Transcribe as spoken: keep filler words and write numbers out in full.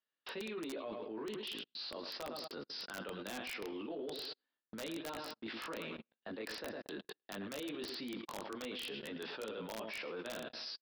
Theory of origins of substance and of natural laws may thus be framed and accepted, and may receive confirmation in the further march of events.